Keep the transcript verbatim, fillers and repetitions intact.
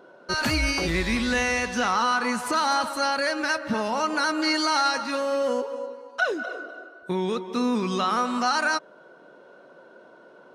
ले जारी सासर में फोन मिला जो ओ तू लांबारा